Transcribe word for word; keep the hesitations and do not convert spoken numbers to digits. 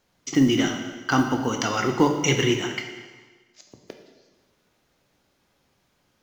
Izten dira kanpoko eta barruko hebridak.